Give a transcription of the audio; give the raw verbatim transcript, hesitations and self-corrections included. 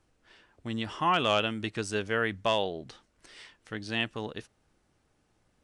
when you highlight them because they're very bold. For example, if